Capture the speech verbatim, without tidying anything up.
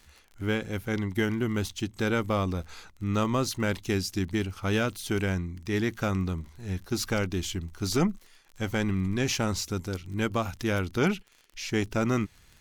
ve efendim gönlü mescitlere bağlı, namaz merkezli bir hayat süren delikanlım, e, kız kardeşim, kızım efendim ne şanslıdır, ne bahtiyardır. Şeytanın